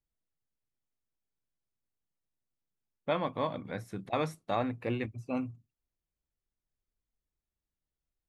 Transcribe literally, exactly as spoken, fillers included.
فاهمك اه، بس تعال بس تعال نتكلم مثلا.